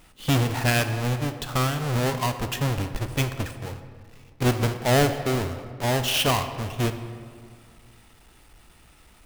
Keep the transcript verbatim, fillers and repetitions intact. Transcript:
He had had neither time nor opportunity to think before. It had been all horror, all shock when he had